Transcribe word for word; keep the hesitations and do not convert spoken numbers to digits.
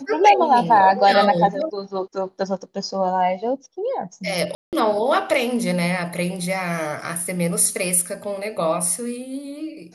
Não tem problema lavar agora na casa dos outros, das outras pessoas lá, é de outros quinhentos, né? É, não, ou aprende, né? Aprende a, a ser menos fresca com o negócio e,